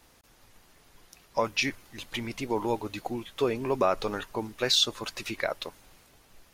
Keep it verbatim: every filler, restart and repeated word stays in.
Oggi il primitivo luogo di culto è inglobato nel complesso fortificato.